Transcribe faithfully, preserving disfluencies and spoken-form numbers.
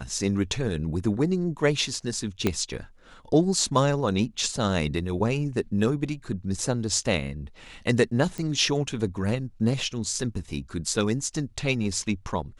us in return with a winning graciousness of gesture. All smile on each side in a way that nobody could misunderstand, and that nothing short of a grand national sympathy could so instantaneously prompt.